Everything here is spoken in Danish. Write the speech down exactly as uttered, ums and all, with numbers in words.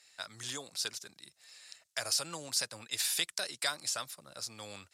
ja, million selvstændige. Er der så nogen, sat nogle effekter i gang i samfundet? Altså nogle